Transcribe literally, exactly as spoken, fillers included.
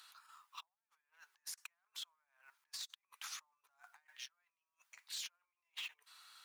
However, these camps were distinct from the adjoining extermination